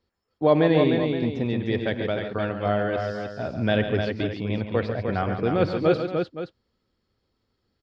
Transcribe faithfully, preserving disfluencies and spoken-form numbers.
While many, well, many continue to be affected by the coronavirus, uh, medically speaking, and of course economically, most most most most